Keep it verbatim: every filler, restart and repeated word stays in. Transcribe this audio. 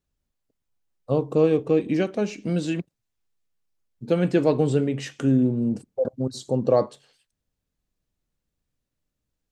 Ok, ok. E já estás. Mas também teve alguns amigos que fizeram esse contrato.